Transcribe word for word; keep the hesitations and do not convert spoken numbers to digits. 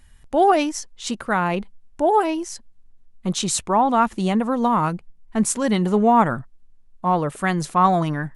"Boys!" she cried. "Boys!" And she sprawled off the end of her log and slid into the water, all her friends following her.